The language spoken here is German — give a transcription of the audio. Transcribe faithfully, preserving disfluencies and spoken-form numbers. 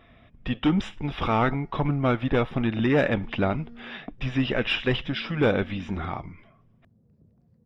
Die dümmsten Fragen kommen mal wieder von den Lehrämtlern, die sich als schlechte Schüler erwiesen haben.